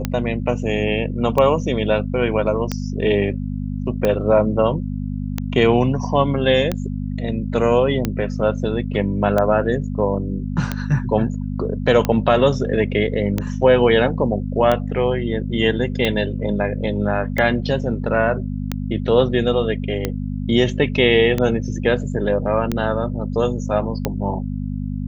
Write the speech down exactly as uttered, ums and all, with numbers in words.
también pasé, no por algo similar, pero igual algo eh, súper random, que un homeless entró y empezó a hacer de que malabares con, con pero con palos de que en fuego, y eran como cuatro, y, y él de que en el, en la, en la cancha central, y todos viéndolo de que, y este que es, o sea, ni siquiera se celebraba nada, o sea, todos estábamos como